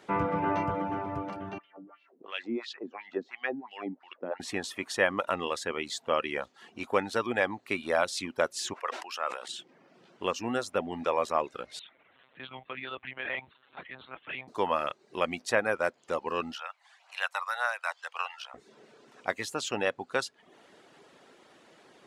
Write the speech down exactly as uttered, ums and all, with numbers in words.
L'Agís és un jaciment molt important si ens fixem en la seva història i quan ens adonem que hi ha ciutats superposades, les unes damunt de les altres. Des d'un període primerenc a què ens referim com a la mitjana edat de bronze i la tardana edat de bronze. Aquestes són èpoques